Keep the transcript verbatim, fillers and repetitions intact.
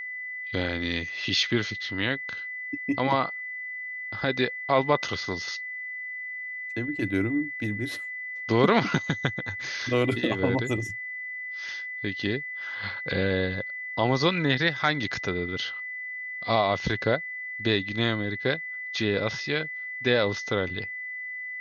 Yani hiçbir fikrim yok. Ama hadi Albatros olsun. Tebrik ediyorum. Bir bir. Doğru mu? Doğru. İyi bari. Albatros. Peki. Ee, Amazon Nehri hangi kıtadadır? A. Afrika, B. Güney Amerika, C. Asya, D. Avustralya.